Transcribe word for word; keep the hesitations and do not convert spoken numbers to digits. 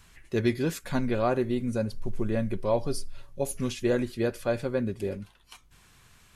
Der Begriff kann gerade wegen seines populären Gebrauches oft nur schwerlich wertfrei verwendet werden.